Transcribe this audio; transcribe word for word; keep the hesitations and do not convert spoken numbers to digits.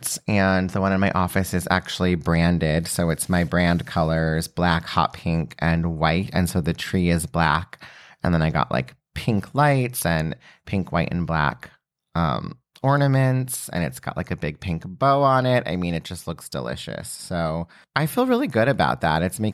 and the one in my office is actually branded. So it's my brand colors, black, hot pink, and white. And so the tree is black. And then I got like pink lights and pink, white, and black um, ornaments. And it's got like a big pink bow on it. I mean, it just looks delicious. So I feel really good about that. It's making